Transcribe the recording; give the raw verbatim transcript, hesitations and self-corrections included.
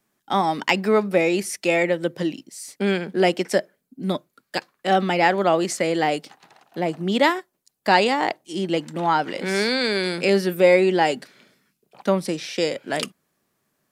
Um, I grew up very scared of the police. Mm. Like, it's a... No, uh, my dad would always say, like, like, mira, calla, y, like, no hables. Mm. It was very, like, don't say shit. Like,